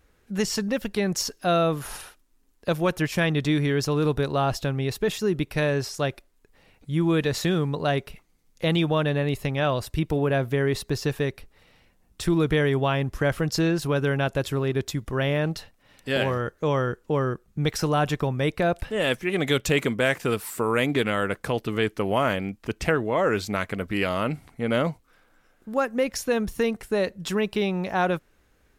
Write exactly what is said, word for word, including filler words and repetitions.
the significance of of what they're trying to do here is a little bit lost on me, especially because, like, you would assume, like anyone and anything else, people would have very specific Tullaberry wine preferences, whether or not that's related to brand yeah. or or or mixological makeup. Yeah, if you're going to go take them back to the Ferenginar to cultivate the wine, the terroir is not going to be on, you know? What makes them think that drinking out of